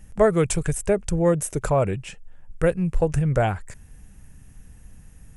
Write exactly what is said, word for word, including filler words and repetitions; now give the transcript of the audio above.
Vargo took a step towards the cottage. Breton pulled him back.